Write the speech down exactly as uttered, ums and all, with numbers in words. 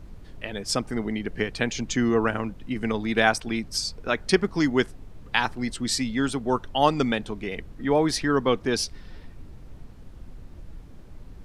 And it's something that we need to pay attention to around even elite athletes. Like typically with athletes, we see years of work on the mental game. You always hear about this